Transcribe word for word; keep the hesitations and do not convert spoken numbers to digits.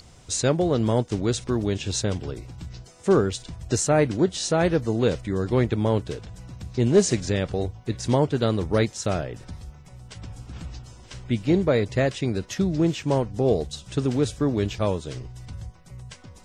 Assemble and mount the Whisper winch assembly. First, decide which side of the lift you are going to mount it. In this example, it's mounted on the right side. Begin by attaching the two winch mount bolts to the Whisper winch housing.